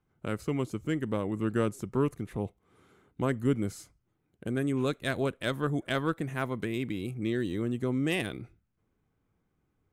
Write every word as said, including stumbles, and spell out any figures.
I have so much to think about with regards to birth control. My goodness. And then you look at whatever, whoever can have a baby near you, and you go, man,